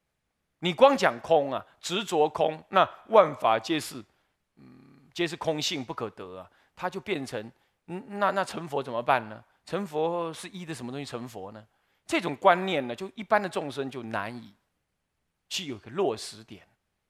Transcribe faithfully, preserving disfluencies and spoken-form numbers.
你光讲空啊，执着空，那万法皆是，嗯，皆是空性不可得啊，它就变成，嗯，那那成佛怎么办呢？成佛是依的什么东西成佛呢？这种观念呢，就一般的众生就难以去有个落实点。